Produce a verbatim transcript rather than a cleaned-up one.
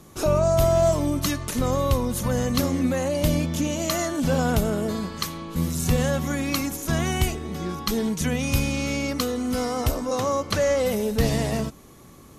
Hold you close when you're making love. He's everything you've been dreaming of, oh baby.